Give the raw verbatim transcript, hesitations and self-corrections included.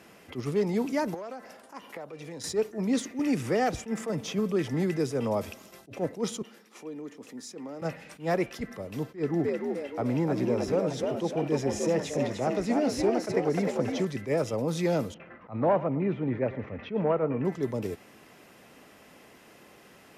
Juvenil e agora acaba de vencer o Miss Universo Infantil dois mil e dezenove. O concurso foi no último fim de semana em Arequipa, no Peru. A menina de dez anos disputou com dezessete candidatas e venceu na categoria infantil de dez a onze anos. A nova Miss Universo Infantil mora no Núcleo Bandeira.